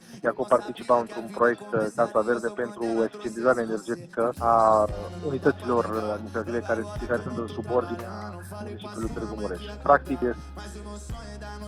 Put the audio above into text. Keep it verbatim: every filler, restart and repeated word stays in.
IACO participa într-un proiect Casa Verde pentru eficientizarea energetică a unităților administrative care, care sunt în subordinea municipiului Târgu Mureș. Practic,